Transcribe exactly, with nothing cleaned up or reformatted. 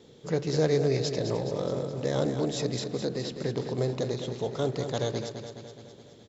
Democratizare nu este nouă. De ani buni se discută despre documentele sufocante care ar